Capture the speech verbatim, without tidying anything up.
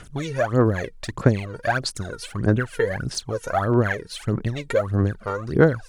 We have a right to claim abstinence from interference with our rights from any government on the earth.